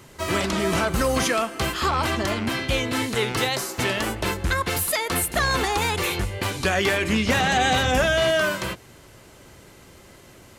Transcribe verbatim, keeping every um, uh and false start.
When you have nausea, heartburn, indigestion, upset stomach, diarrhea.